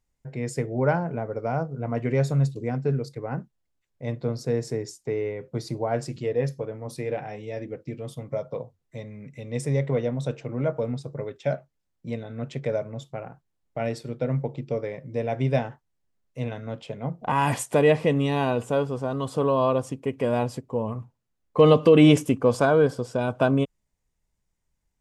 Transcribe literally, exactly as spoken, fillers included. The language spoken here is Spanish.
que es segura, la verdad. La mayoría son estudiantes los que van. Entonces, este, pues igual si quieres podemos ir ahí a divertirnos un rato. En, en ese día que vayamos a Cholula podemos aprovechar y en la noche quedarnos para, para disfrutar un poquito de, de la vida en la noche, ¿no? Ah, estaría genial, ¿sabes? O sea, no solo ahora sí que quedarse con, con lo turístico, ¿sabes? O sea, también